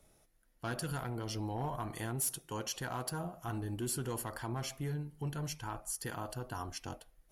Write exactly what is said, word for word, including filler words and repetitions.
Weitere Engagement am Ernst-Deutsch-Theater, an den Düsseldorfer Kammerspielen und am Staatstheater Darmstadt.